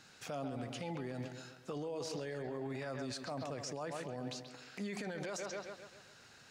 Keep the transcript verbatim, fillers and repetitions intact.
found in the Cambrian, the lowest layer where we have these complex life forms. You can invest